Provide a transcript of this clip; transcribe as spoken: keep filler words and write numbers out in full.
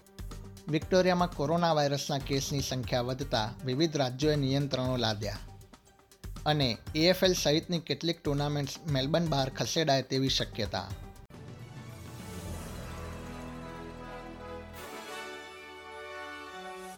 વિક્ટોરિયામાં corona વાયરસના કેસની સંખ્યા વધતા વિવિધ રાજ્યોએ નિયંત્રણો લાદ્યા અને એએફએલ સહિતની કેટલીક ટુર્નામેન્ટ્સ મેલબર્ન બહાર ખસેડાય તેવી શક્યતા.